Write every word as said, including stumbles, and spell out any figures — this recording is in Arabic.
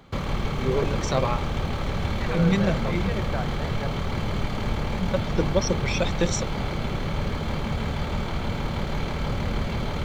يقول لك سبعة. خمنها في ايه؟ انت بتتبسط مش رايح تخسر.